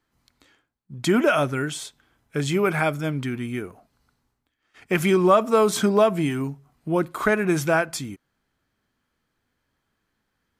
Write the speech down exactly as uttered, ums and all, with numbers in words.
Do to others as you would have them do to you. If you love those who love you, what credit is that to you?